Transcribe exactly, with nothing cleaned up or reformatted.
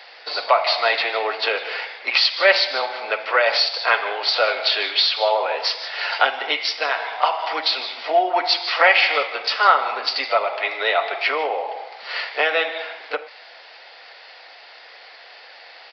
and the buccal major in order to express milk from the breast and also to swallow it. And it's that upwards and forwards pressure of the tongue that's developing the upper jaw. Now then, the